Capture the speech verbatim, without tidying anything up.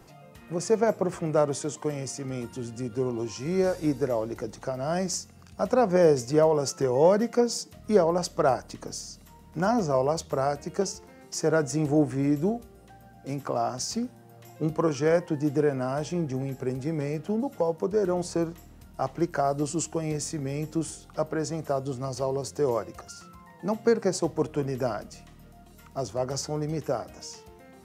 Você vai aprofundar os seus conhecimentos de hidrologia e hidráulica de canais através de aulas teóricas e aulas práticas. Nas aulas práticas, será desenvolvido em classe um projeto de drenagem de um empreendimento no qual poderão ser aplicados os conhecimentos apresentados nas aulas teóricas. Não perca essa oportunidade. As vagas são limitadas.